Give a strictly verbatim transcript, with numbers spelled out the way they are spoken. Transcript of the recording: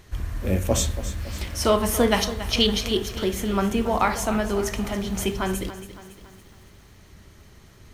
uh, first. So obviously this change takes place on Monday. What are some of those contingency plans that